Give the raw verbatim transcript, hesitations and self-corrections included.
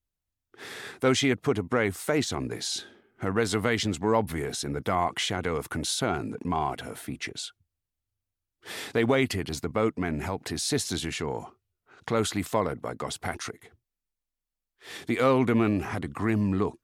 Though she had put a brave face on this, her reservations were obvious in the dark shadow of concern that marred her features. They waited as the boatmen helped his sisters ashore, closely followed by Gospatrick. The ealdorman had a grim look